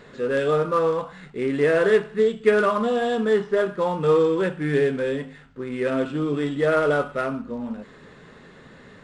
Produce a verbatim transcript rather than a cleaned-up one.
C'est des remords, il y a des filles que l'on aime et celles qu'on aurait pu aimer, puis un jour il y a la femme qu'on aime.